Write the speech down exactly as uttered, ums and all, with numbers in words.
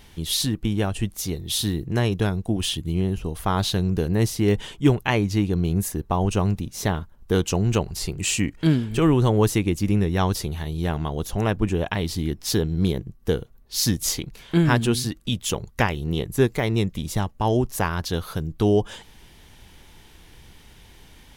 你势必要去检视那一段故事里面所发生的那些用爱这个名词包装底下的种种情绪。嗯，就如同我写给基丁的邀请函一样嘛，我从来不觉得爱是一个正面的事情，它就是一种概念，这个概念底下包杂着很多